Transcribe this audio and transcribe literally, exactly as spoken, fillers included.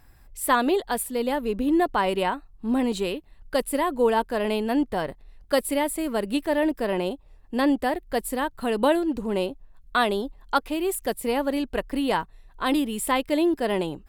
सामील असलेल्या विभिन्न पायऱ्या म्हणजे कचरा गोळा करणे नंतर कचऱ्याचे वर्गीकरण करणे नंतर कचरा खळबळून धुणे आणि अखेरीस कचऱ्यावरील प्रक्रिया आणि रिसायकलिंग करणे.